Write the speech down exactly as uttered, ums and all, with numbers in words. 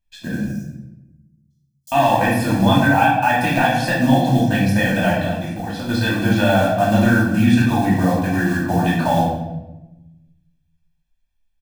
Oh, it's a wonder. I, I think I've said multiple things there that I've done before. So there's a, there's a, another musical we wrote that we recorded called